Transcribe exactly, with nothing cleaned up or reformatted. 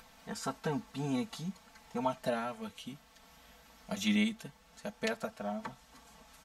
essa tampinha aqui, tem uma trava aqui à direita, você aperta a trava,